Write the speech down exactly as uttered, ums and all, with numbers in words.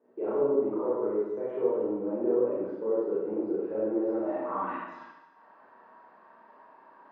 The album incorporates sexual innuendo and explores the themes of feminism and romance.